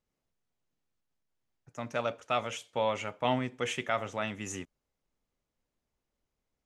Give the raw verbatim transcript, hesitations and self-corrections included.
Então teleportavas-te para o Japão e depois ficavas lá invisível.